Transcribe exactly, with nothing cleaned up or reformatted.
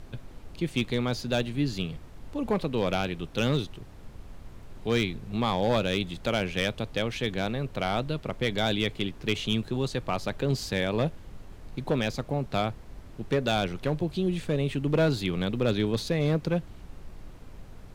que fica em uma cidade vizinha. Por conta do horário do trânsito, foi uma hora aí de trajeto até eu chegar na entrada para pegar ali aquele trechinho que você passa a cancela e começa a contar o pedágio, que é um pouquinho diferente do Brasil, né? Do Brasil você entra,